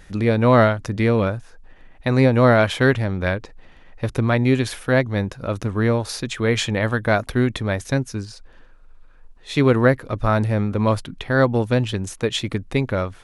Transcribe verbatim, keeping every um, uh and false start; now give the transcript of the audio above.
Leonora to deal with, and Leonora assured him that, if the minutest fragment of the real situation ever got through to my senses, she would wreak upon him the most terrible vengeance that she could think of.